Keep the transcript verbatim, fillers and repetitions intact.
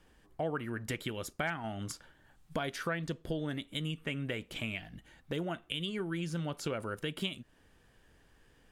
already ridiculous bounds by trying to pull in anything they can. They want any reason whatsoever. If they can't